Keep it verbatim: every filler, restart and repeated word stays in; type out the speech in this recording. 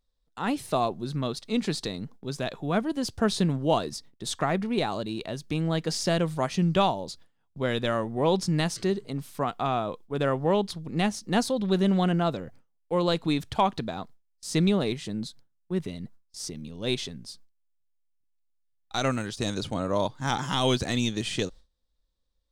I thought was most interesting was that whoever this person was described reality as being like a set of Russian dolls, where there are worlds nested in front, uh, where there are worlds nest- nestled within one another, or like we've talked about, simulations within simulations. I don't understand this one at all. How how is any of this shit?